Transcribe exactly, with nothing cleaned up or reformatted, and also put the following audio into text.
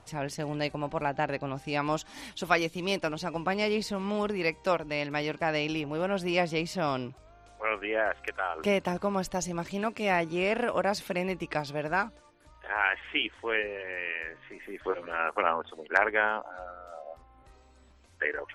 Isabel segunda, y como por la tarde conocíamos su fallecimiento. Nos acompaña Jason Moore, director del Mallorca Daily. Muy buenos días, Jason. Buenos días, ¿qué tal? ¿Qué tal? ¿Cómo estás? Imagino que ayer horas frenéticas, ¿verdad? Ah, sí, fue sí, sí, fue una, fue una noche muy larga, uh, pero